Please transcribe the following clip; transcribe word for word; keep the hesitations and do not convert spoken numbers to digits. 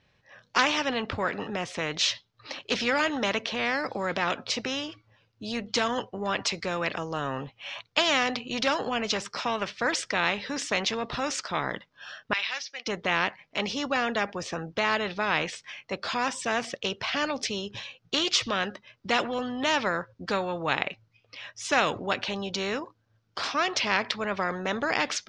I have an important message. If you're on Medicare or about to be, you don't want to go it alone. And you don't want to just call the first guy who sends you a postcard. My husband did that, and he wound up with some bad advice that costs us a penalty each month that will never go away. So what can you do? Contact one of our member experts